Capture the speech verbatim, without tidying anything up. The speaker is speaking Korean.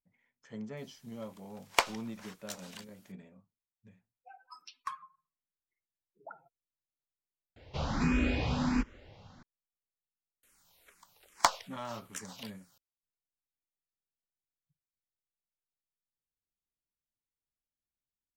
굉장히 중요하고 좋은 일이겠다라는 생각이 드네요. 네. 아, 그러세요. 네.